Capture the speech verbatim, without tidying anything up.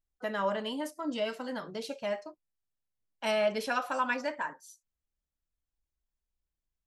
Até na hora nem respondi. Aí eu falei, não, deixa quieto, é, deixa ela falar mais detalhes.